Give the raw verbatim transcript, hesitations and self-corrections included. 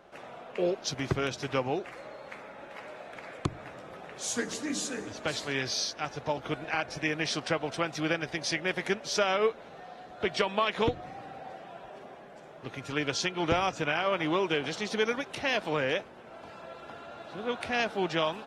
ought to be first to double. sixty-six. Especially as Atapol couldn't add to the initial treble twenty with anything significant. So, Big John Michael looking to leave a single darter now, and he will do. Just needs to be a little bit careful here. So a little careful, John.